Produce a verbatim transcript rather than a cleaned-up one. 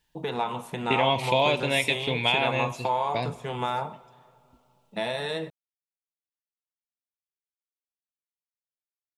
lá no Tirar final, uma alguma foto, coisa né? Quer assim, filmar, tirar né? uma Essas foto, partes. filmar. É